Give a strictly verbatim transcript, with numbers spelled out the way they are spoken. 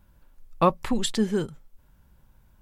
Oppustethed.